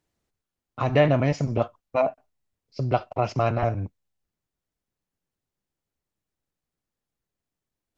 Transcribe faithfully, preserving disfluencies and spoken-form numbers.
Ada namanya seblak pra- seblak prasmanan.